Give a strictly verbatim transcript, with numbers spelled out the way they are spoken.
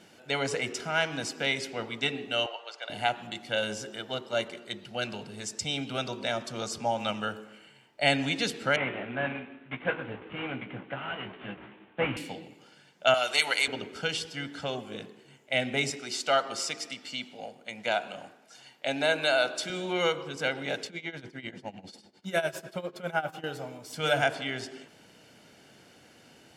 There was a time and a space where we didn't know what was going to happen because it looked like it dwindled. His team dwindled down to a small number. And we just prayed. And then because of his team and because God is just faithful, uh, they were able to push through COVID and basically start with sixty people in Gatineau. And then uh, two, uh, is that, we had two years or three years almost? Yes, two, two and a half years almost. Two and a half years.